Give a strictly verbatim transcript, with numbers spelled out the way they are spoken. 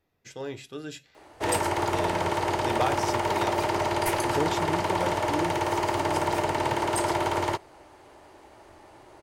questões, todos os é, é, debates empenhados, então a gente nunca vai ter